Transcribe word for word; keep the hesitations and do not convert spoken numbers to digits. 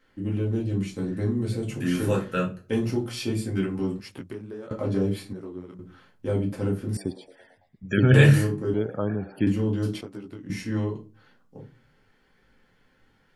Birbirlerine girmişlerdi. Benim mesela çok Bir şey, ufaktan. en çok şey sinirim bozmuştu. Bella'ya acayip sinir oluyordum. Ya bir tarafını seç. Değil Gece mi? oluyor böyle, aynen gece oluyor, çadırda üşüyor.